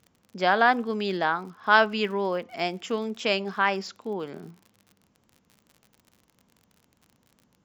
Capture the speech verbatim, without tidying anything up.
Jalan Gumilang Harvey Road and Chung Cheng High School